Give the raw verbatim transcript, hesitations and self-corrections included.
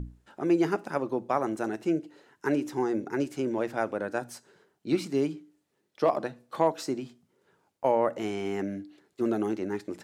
I mean, you have to have a good balance, and I think any time, any team I've had, whether that's U C D, Drogheda, Cork City, or um, the under nineteen national